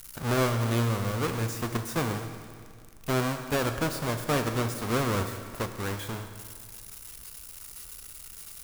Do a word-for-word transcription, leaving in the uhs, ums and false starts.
knowing the name of a witness, he considered, and that a personal fight against the railway corporation